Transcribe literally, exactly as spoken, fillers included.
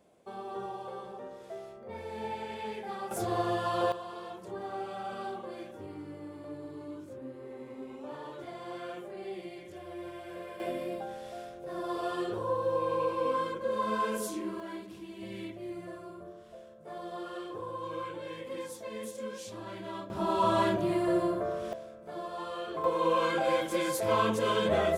Countenance